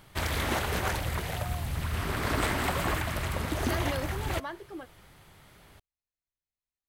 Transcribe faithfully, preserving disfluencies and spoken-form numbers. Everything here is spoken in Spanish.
Me gusta lo romántico.